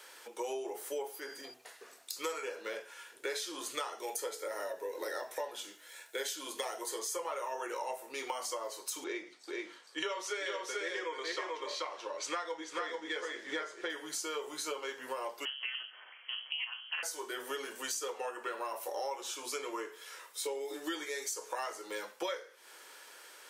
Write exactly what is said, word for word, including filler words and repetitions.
gold or four fifty. None of that, man. That shoe's not gonna touch that high, bro. Like, I promise you, that shoe's not gonna touch. Somebody already offered me my size for two eighty. You know what I'm saying? You know what I'm saying? They hit on the, they shot, hit on the shot drop. It's not gonna be, it's not gonna be crazy. You have to pay resale. Resale maybe around three. That's what they really resale market been around for all the shoes anyway. So it really ain't surprising, man. But